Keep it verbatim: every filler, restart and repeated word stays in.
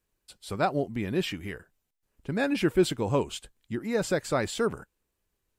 so that won't be an issue here. To manage your physical host, your E S X i server,